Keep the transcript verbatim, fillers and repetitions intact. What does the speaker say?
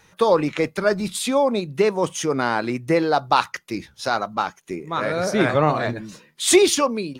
cattoliche tradizioni devozionali della Bhakti, Sara Bhakti, ma, eh, sì, eh, però, eh, si somiglia